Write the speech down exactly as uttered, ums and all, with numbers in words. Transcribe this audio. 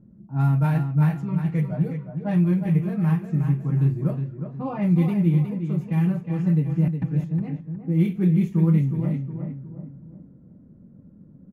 uh, maximum ticket value. So I am going to declare max is equal to zero. So I am getting the input. So scanner percentage the eight will be stored in